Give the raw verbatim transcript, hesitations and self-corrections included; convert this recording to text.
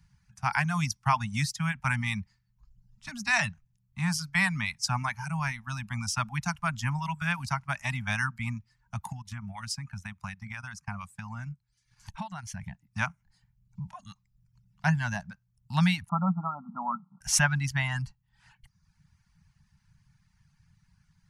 I know he's probably used to it, but I mean, Jim's dead. He has his bandmate. So I'm like, how do I really bring this up? We talked about Jim a little bit. We talked about Eddie Vedder being a cool Jim Morrison because they played together. It's kind of a fill-in. Hold on a second. Yeah. I didn't know that, but let me, for those that don't know the seventies band,